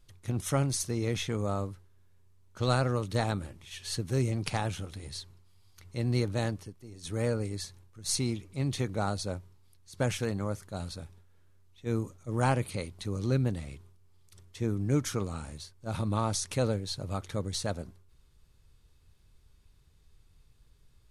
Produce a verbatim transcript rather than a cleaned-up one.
confronts the issue of collateral damage, civilian casualties, in the event that the Israelis proceed into Gaza, especially North Gaza, to eradicate, to eliminate, to neutralize the Hamas killers of October seventh.